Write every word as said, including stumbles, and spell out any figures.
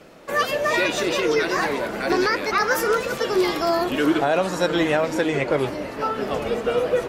Sí, sí, sí, una línea. Mamá, hagamos una foto conmigo. Ahora vamos a hacer línea, vamos a hacer línea, corre.